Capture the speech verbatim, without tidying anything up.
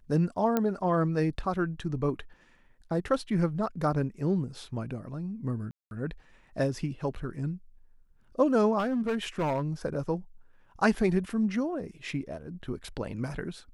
Then arm in arm they tottered to the boat. "I trust you have not got an illness, my darling," murmured Bernard, as he helped her in. "Oh no, I am very strong," said Ethel. "I fainted from joy," she added, to explain matters.